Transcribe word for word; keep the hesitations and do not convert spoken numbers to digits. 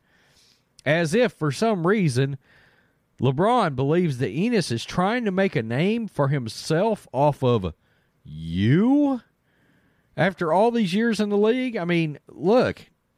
As if, for some reason, LeBron believes that Enes is trying to make a name for himself off of you after all these years in the league. I mean, look,